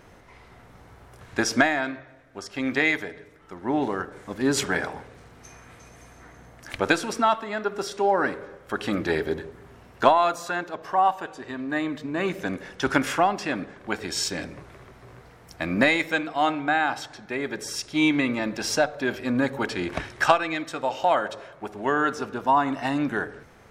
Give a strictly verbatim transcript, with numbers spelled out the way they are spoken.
This man was King David, the ruler of Israel. But this was not the end of the story for King David. God sent a prophet to him named Nathan to confront him with his sin. And Nathan unmasked David's scheming and deceptive iniquity, cutting him to the heart with words of divine anger